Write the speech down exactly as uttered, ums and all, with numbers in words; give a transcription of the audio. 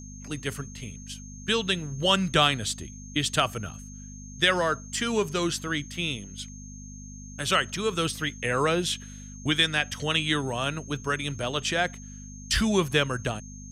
different teams. Building one dynasty is tough enough. There are two of those three teams, sorry, two of those three eras within that twenty-year run with Brady and Belichick. Two of them are done.